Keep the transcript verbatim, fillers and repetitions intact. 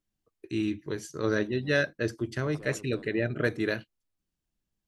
Y pues, o sea, yo ya la escuchaba y casi lo querían retirar.